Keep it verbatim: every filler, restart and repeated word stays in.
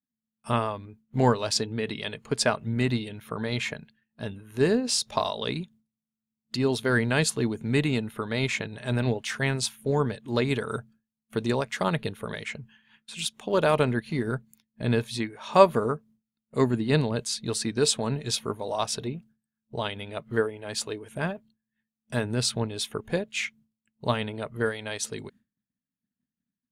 um, more or less in MIDI, and it puts out MIDI information. And this poly deals very nicely with MIDI information, and then we'll transform it later for the electronic information. So just pull it out under here, and if you hover over the inlets, you'll see this one is for velocity, lining up very nicely with that, and this one is for pitch, lining up very nicely with